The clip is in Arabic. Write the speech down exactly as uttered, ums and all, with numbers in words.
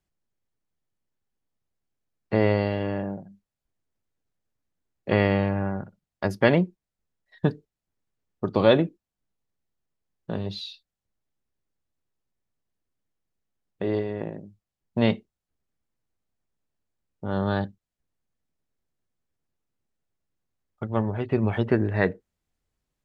آه آه اسباني. برتغالي. ماشي. آه اتنين. تمام. اكبر محيط المحيط الهادي.